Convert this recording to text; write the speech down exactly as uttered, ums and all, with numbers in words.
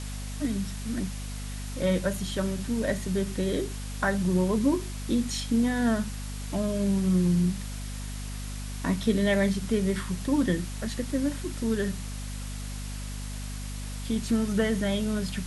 É, eu assistia muito S B T, a Globo, e tinha um aquele negócio de T V Futura, acho que é T V Futura, que tinha uns desenhos, tipo,